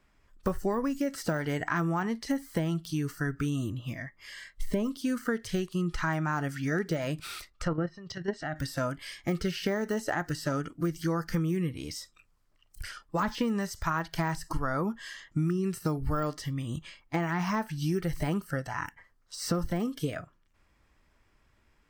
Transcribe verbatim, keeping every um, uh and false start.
Before we get started, I wanted to thank you for being here. Thank you for taking time out of your day to listen to this episode and to share this episode with your communities. Watching this podcast grow means the world to me, and I have you to thank for that. So thank you.